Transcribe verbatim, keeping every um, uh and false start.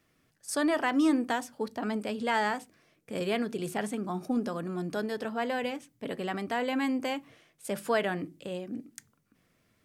Son herramientas justamente aisladas que deberían utilizarse en conjunto con un montón de otros valores, pero que lamentablemente se fueron eh,